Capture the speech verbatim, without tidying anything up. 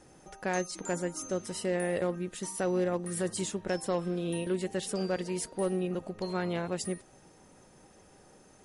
pokazać to, co się robi przez cały rok w zaciszu pracowni. Ludzie też są bardziej skłonni do kupowania właśnie